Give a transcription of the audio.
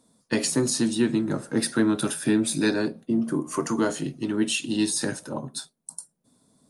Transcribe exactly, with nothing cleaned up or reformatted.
Extensive viewing of experimental films led him to photography, in which he is self-taught.